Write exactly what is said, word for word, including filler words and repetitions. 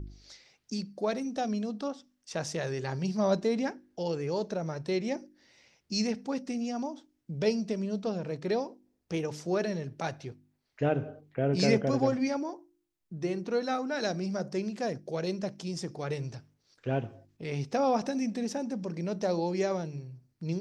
y cuarenta minutos ya sea de la misma materia o de otra materia, y después teníamos veinte minutos de recreo, pero fuera en el patio. Claro, claro. Y claro, después claro, volvíamos claro. dentro del aula a la misma técnica de cuarenta, quince, cuarenta. Claro. Eh, estaba bastante interesante porque no te agobiaban, ni,